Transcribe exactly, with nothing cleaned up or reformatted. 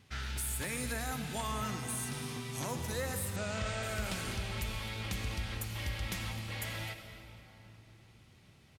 Say them once, hope it's heard.